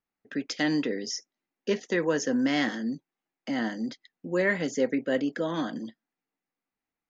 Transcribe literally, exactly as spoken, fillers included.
Pretenders, If There Was a Man, and Where Has Everybody Gone?